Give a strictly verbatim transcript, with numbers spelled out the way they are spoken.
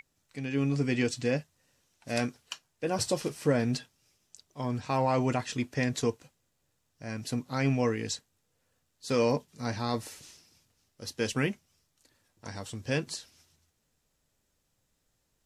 going to do another video today. Um, been asked off a friend on how I would actually paint up um, some Iron Warriors. So I have a Space Marine, I have some paints,